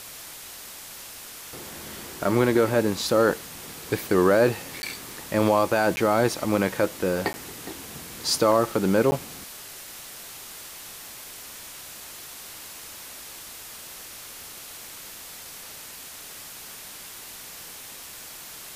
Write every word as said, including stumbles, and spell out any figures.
I'm going to go ahead and start with the red, and while that dries I'm going to cut the star for the middle.